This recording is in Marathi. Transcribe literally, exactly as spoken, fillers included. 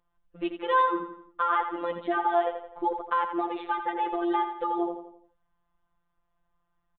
विक्रम, आज मंचावर खूप आत्मविश्वासाने बोललास तू.